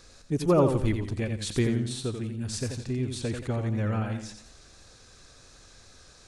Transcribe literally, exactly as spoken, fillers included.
It's well for people to get experience of the necessity of safeguarding their eyes.